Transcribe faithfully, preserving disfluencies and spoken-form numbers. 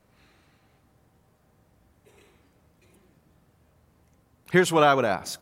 Here's what I would ask.